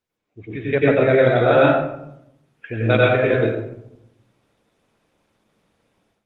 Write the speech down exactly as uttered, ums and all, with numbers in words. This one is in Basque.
Justizia patriarkala da jendartearen